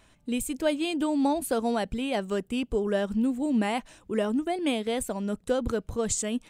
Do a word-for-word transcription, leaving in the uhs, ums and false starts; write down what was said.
Les citoyens d'Aumont seront appelés à voter pour leur nouveau maire ou leur nouvelle mairesse en octobre prochain.